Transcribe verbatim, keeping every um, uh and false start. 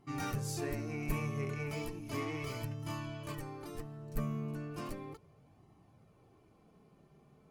say.